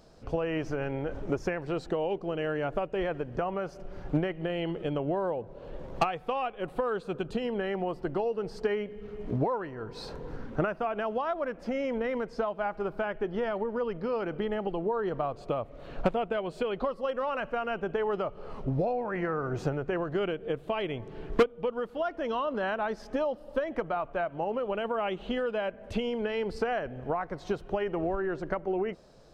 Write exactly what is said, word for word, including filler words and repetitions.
Plays in the San Francisco, Oakland area. I thought they had the dumbest nickname in the world. I thought at first that the team name was the Golden State Warriors. And I thought, now why would a team name itself after the fact that, yeah, we're really good at being able to worry about stuff? I thought that was silly. Of course, later on I found out that they were the Warriors and that they were good at, at fighting. But, but reflecting on that, I still think about that moment whenever I hear that team name said. Rockets just played the Warriors a couple of weeks